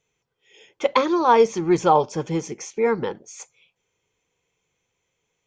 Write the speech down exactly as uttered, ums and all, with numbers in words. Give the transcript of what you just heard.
To analyze the results of his experiments.